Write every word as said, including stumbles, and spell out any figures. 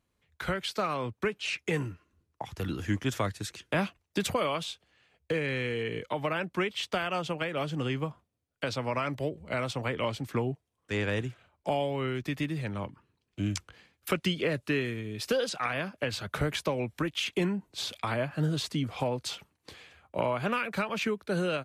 Kirkstall Bridge Inn. Åh, oh, det lyder hyggeligt faktisk. Ja, det tror jeg også. Øh, og hvor der er en bridge, der er der som regel også en river. Altså, hvor der er en bro, er der som regel også en flow. Det er rigtigt. Og øh, det er det, det handler om. Mm. Fordi at øh, stedets ejer, altså Kirkstall Bridge Inns ejer, han hedder Steve Holt. Og han har en kammerchuk, der hedder